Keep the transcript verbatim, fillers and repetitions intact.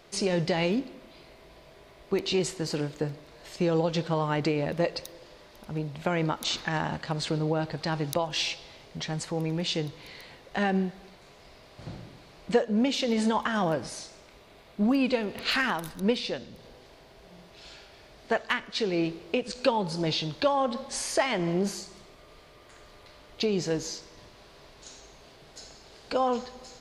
Missio Dei, which is the sort of the theological idea that, I mean, very much uh, comes from the work of David Bosch in Transforming Mission, um, that mission is not ours. We don't have mission. That actually it's God's mission. God sends Jesus. God